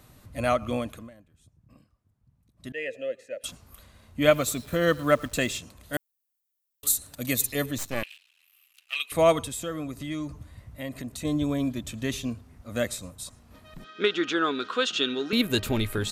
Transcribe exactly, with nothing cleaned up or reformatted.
and outgoing commanders. Today is no exception. You have a superb reputation against every standard. I look forward to serving with you and continuing the tradition of excellence. Major General McQuestion will leave the twenty-first